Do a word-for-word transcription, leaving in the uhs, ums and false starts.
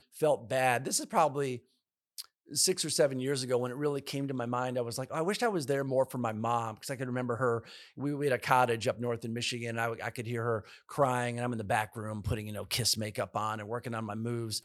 felt bad. This is probably six or seven years ago when it really came to my mind. I was like, oh, I wish I was there more for my mom, because I could remember her. We, we had a cottage up north in Michigan. I, I could hear her crying, and I'm in the back room putting, you know, Kiss makeup on and working on my moves.